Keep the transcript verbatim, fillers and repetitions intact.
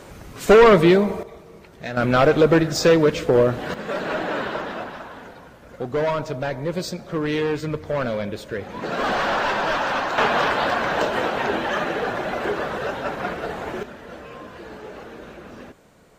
Four of you, and I'm not at liberty to say which four, will go on to magnificent careers in the porno industry.